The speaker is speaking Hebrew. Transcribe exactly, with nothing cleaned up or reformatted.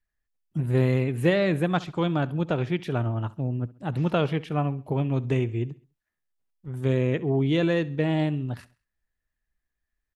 וזה זה מה שקוראים הדמות הראשית שלנו. אנחנו, הדמות הראשית שלנו קוראים לו דיוויד, והוא ילד בן